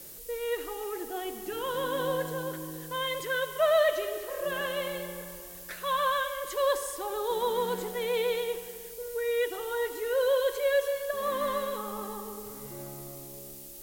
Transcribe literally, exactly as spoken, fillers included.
Behold thy daughter and her virgin train come to salute thee with all duties long.